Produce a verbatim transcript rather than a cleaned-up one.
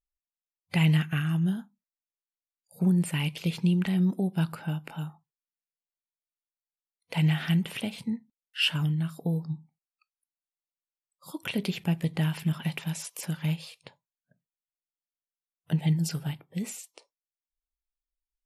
Deine Arme ruhen seitlich neben deinem Oberkörper. Deine Handflächen schauen nach oben. Ruckle dich bei Bedarf noch etwas zurecht. Und wenn du soweit bist,